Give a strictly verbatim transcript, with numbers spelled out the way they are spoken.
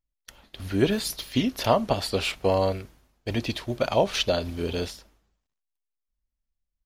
Du würdest viel Zahnpasta sparen, wenn du die Tube aufschneiden würdest.